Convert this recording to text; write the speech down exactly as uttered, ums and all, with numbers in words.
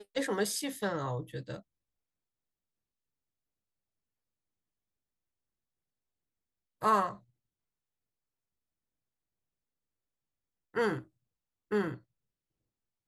没什么戏份啊，我觉得。啊，嗯嗯